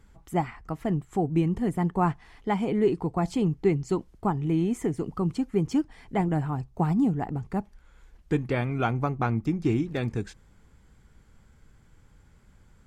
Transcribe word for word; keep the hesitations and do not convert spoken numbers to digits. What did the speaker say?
giả có phần phổ biến thời gian qua là hệ lụy của quá trình tuyển dụng, quản lý, sử dụng công chức viên chức đang đòi hỏi quá nhiều loại bằng cấp. Tình trạng loạn văn bằng chứng chỉ đang thực